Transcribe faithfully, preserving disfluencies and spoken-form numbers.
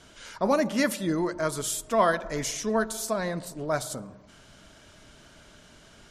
I want to give you, as a start, a short science lesson.